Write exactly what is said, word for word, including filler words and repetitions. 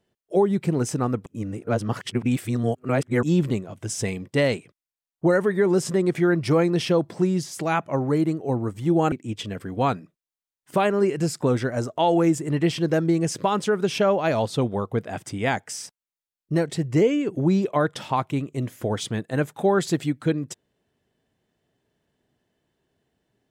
or you can listen on the evening of the same day. Wherever you're listening, if you're enjoying the show, please slap a rating or review on it, each and every one. Finally, a disclosure as always, in addition to them being a sponsor of the show, I also work with F T X. Now, today we are talking enforcement, and of course, if you couldn't